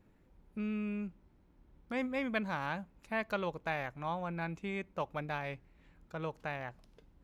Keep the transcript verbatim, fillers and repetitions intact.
อืมไม่ไม่มีปัญหาแค่กะโหลกแตกเนาะวันนั้นที่ตกบันไดกะโหลกแตก